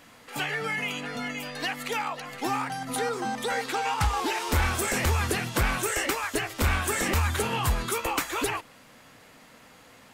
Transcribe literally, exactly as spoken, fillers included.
Are you ready? Let's go! One, two, three, come on! Let's bounce with it! Let's bounce with it! Let's bounce with it! Come on! Come on! Come on!